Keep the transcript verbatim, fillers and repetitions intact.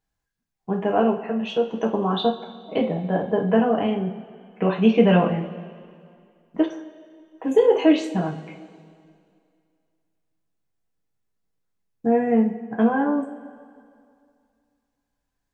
وأنت بقى لو بتحب الشطة تاكل مع شطة، ايه ده ده ده, ده روقان، لوحديه كده روقان. انت بت- أنت ازاي ما بتحبش السمك؟ آه، انا